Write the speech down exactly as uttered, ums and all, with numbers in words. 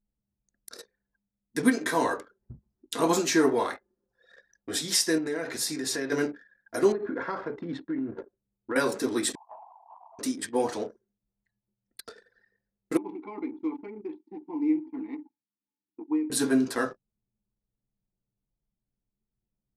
They wouldn't carb. I wasn't sure why. There was yeast in there, I could see the sediment. I'd only put half a teaspoon, relatively small, to each bottle. But it wasn't carbing, so I found this tip on the internet, the Webs of Inter.